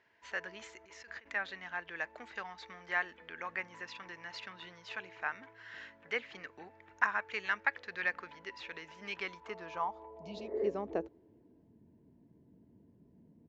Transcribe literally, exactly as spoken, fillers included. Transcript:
Sadris est secrétaire générale de la Conférence mondiale de l'Organisation des Nations Unies sur les femmes. Delphine O a rappelé l'impact de la Covid sur les inégalités de genre, déjà présentes à